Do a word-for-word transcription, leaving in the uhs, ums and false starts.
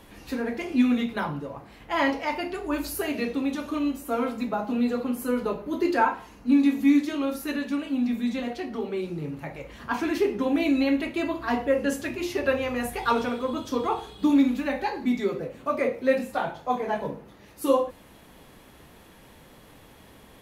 সেটার একটা ইউনিক নাম দেওয়া। অ্যান্ড এক একটা ওয়েবসাইটে তুমি যখন সার্চ দিবা, তুমি যখন সার্চ দাও, প্রতিটা ইন্ডিভিজুয়াল ওয়েবসাইটের জন্য ইন্ডিভিজুয়াল একটা ডোমেইন নেম থাকে। আসলে সেই ডোমেইন নেমটাকে এবং আইপি অ্যাড্রেসটাকে সেটা নিয়ে আমি আজকে আলোচনা করব ছোট দু মিনিটের একটা ভিডিওতে। ওকে, লেটস স্টার্ট। ওকে, দেখো, সো